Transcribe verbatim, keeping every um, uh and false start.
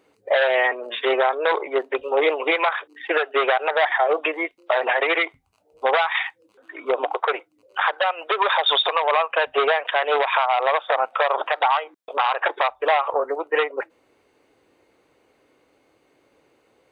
deegaano iyo degmooyin muhiim ah sida deegaanada Xawgadiid, Baylhariiri, Mubaax iyo Moqokori. haddaan dib u xasuusano walaalka deegaankani waxaa laba sano ka hor ka dhacay macraka faasila oo lagu dilay